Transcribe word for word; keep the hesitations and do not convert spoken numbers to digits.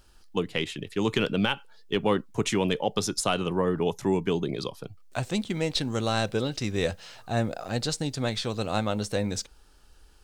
location. If you're looking at the map, it won't put you on the opposite side of the road or through a building as often. I think you mentioned reliability there. Um, I just need to make sure that I'm understanding this.